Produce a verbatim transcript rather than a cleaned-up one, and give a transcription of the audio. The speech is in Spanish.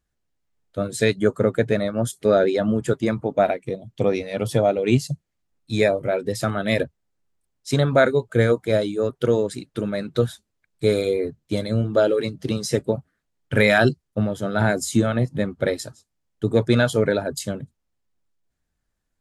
Entonces, yo creo que tenemos todavía mucho tiempo para que nuestro dinero se valorice y ahorrar de esa manera. Sin embargo, creo que hay otros instrumentos que tienen un valor intrínseco real, como son las acciones de empresas. ¿Tú qué opinas sobre las acciones?